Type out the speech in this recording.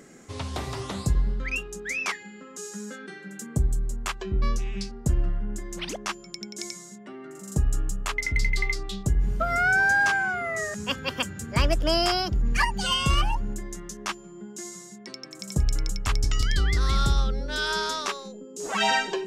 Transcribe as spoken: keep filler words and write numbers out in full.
Lie with me. Okay. Oh no.